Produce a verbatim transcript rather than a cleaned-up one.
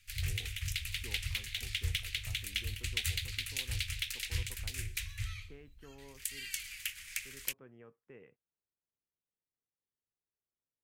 こう観光協会とかそういうイベント情報を欲しそうなところとかに提供するすることによって